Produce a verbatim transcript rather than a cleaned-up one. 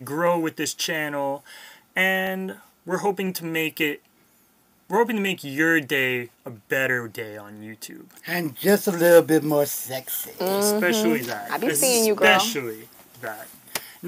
grow with this channel, and we're hoping to make it we're hoping to make your day a better day on YouTube. And just a little bit more sexy. Mm-hmm. Especially that. I be seeing you, girl. Especially that.